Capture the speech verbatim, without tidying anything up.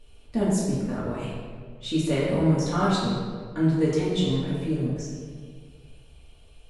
"Don't speak that way," she said almost harshly, under the tension of her feelings.